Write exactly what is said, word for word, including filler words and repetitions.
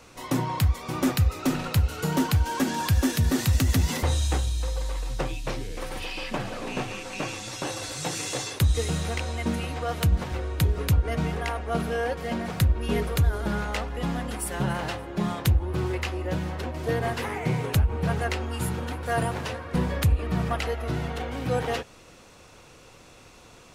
Terang, ini mata tu